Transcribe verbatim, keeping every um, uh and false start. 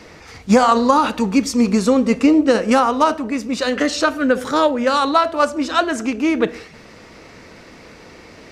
Ja Allah, du gibst mir gesunde Kinder. Ja Allah, du gibst mich eine rechtschaffene Frau. Ja Allah, du hast mich alles gegeben.